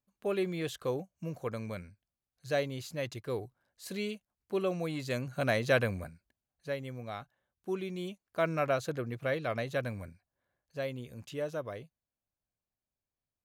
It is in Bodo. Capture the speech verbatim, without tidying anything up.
पलिमियोसखौ मुंख'दोंमोन, जायनि सिनायथिखौ श्री पुलुमयीजों होनाय जादोंमोन, जायनि मुङा पुलीनि कान्नाडा सोदोबनिफ्राय लानाय जादोंमोन, जायनि ओंथिया जाबाय